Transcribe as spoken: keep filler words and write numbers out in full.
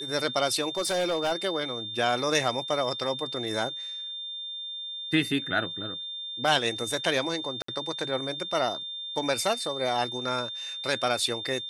de reparación, cosas del hogar que bueno, ya lo dejamos para otra oportunidad. Sí, sí, claro, claro. Vale, entonces estaríamos en contacto posteriormente para conversar sobre alguna reparación que